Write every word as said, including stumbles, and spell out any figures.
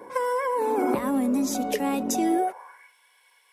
Now and then she tried to